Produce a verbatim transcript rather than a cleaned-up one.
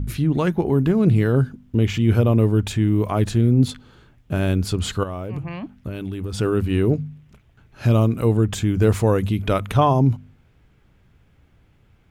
If you like what we're doing here, make sure you head on over to iTunes and subscribe mm-hmm. and leave us a review. Head on over to therefore I geek dot com.